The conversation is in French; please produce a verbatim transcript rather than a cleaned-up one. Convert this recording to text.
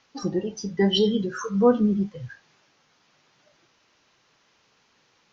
De l'équipe d'Algérie de football militaire.